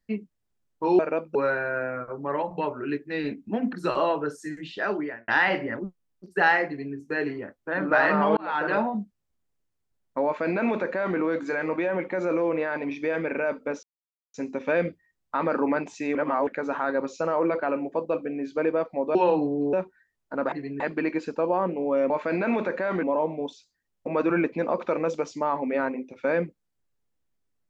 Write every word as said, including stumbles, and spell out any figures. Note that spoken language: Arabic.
هو الرب و- ومروان بابلو الاثنين منقذة، اه بس مش قوي يعني، عادي يعني، منقذة عادي بالنسبة لي يعني، فاهم، مع لا ان هو هقول لك انا، اعلاهم. هو فنان متكامل ويجز، لانه بيعمل كذا لون يعني، مش بيعمل راب بس. بس انت فاهم، عمل رومانسي مع كذا حاجه. بس انا اقول لك على المفضل بالنسبه لي بقى في موضوع هو ده. انا بحب ليجاسي طبعا، وهو فنان متكامل. مروان موسى، هم دول الاثنين اكتر ناس بسمعهم يعني، انت فاهم.